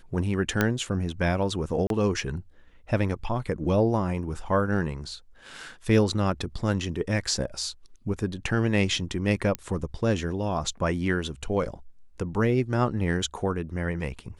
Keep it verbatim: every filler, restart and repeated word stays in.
when he returns from his battles with Old Ocean, having a pocket well lined with hard earnings, fails not to plunge into excess, with the determination to make up for the pleasure lost by years of toil. The brave mountaineers courted merrymaking.